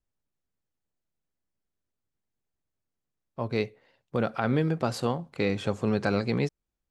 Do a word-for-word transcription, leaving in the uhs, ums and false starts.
Ok, bueno, a mí me pasó que yo Full Metal Alchemist